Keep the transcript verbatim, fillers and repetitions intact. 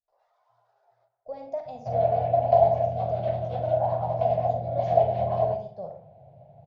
Cuenta en su haber numerosas intervenciones y artículos sobre el mundo editor.